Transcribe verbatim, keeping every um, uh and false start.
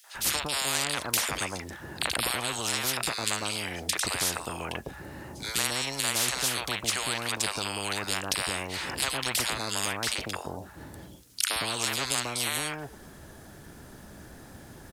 But I am coming, and I will live among you, declares the Lord. Many nations will be joined with the Lord in that day, and will become my people. I will live among you,